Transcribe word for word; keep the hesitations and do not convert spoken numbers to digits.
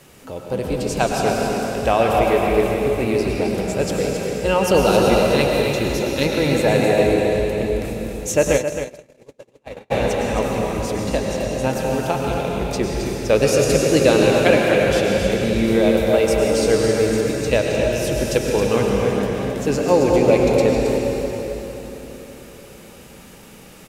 But if you just have sort of a dollar figure that you can quickly use as reference, that's great. And it also allows you to anchor too. So anchoring is that idea. Set there. That's going to help increase your tips. And that's what we're talking about here too. So this is typically done on a credit card machine. Maybe you're at a place where your server needs to be tipped. It's super typical in North America. It says, oh, would you like to tip